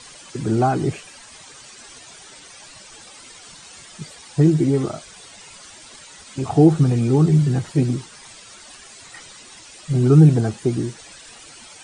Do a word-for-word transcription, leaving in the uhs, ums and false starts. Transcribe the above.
بالله عليك. مستحيل تجيبها. الخوف من اللون البنفسجي، من اللون البنفسجي.